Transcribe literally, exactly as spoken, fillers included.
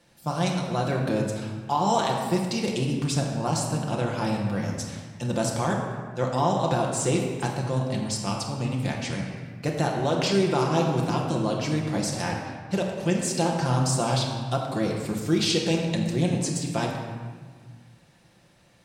Fine leather goods, all at fifty to eighty percent less than other high-end brands. And the best part? They're all about safe, ethical, and responsible manufacturing. Get that luxury vibe without the luxury price tag. Hit up quince.com slash upgrade for free shipping and three sixty-five